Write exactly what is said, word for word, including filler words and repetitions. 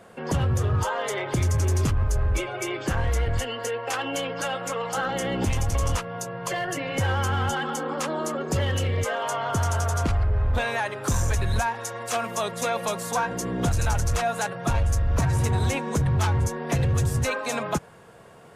twelve fuck swat, busting all the bells out the box. I just hit a lick with the box, and then put the stick in the box.